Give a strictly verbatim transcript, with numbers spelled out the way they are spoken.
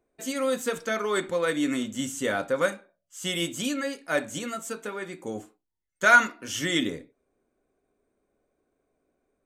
датируется второй половиной десятого, серединой одиннадцатого веков. Там жили